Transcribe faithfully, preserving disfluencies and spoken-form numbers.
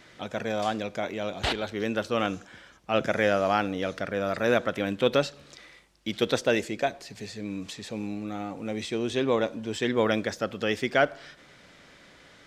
El carrer de davant i aquí les vivendes donen al carrer de davant i al carrer de darrere, pràcticament totes, i tot està edificat. Si som una visió d'ocell veurem que està tot edificat.